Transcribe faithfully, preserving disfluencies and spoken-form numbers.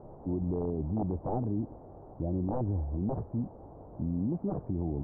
والجيب تعري، يعني الوجه المخفي مش مخفي، هو